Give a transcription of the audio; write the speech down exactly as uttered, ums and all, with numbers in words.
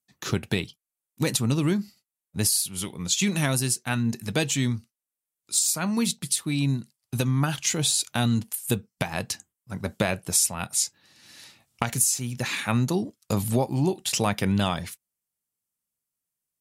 could be. Went to another room. This was one of the student houses, and the bedroom sandwiched between the mattress and the bed, like the bed, the slats, I could see the handle of what looked like a knife.